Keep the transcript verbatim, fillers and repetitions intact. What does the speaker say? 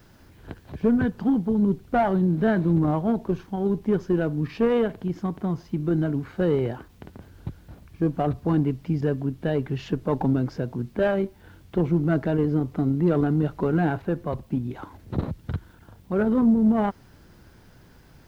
Je me trompe pour notre part une dinde ou marron que je ferai rôtir c'est la bouchère qui s'entend si bonne à nous faire. Je parle point des petits agoutailles que je sais pas combien que ça coûtaille, toujours bien qu'à les entendre dire la mère Colin a fait pas pire. Voilà donc le moment.